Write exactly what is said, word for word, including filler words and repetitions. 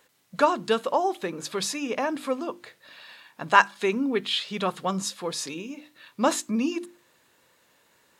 God doth all things foresee and forelook, and that thing which he doth once foresee must needs